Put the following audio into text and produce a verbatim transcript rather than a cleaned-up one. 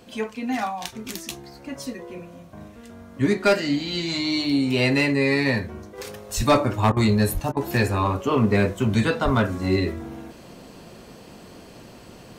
귀엽긴 해요. 스케치 느낌이. 여기까지 이 얘네는 집 앞에 바로 있는 스타벅스에서 좀 내가 좀 늦었단 말이지.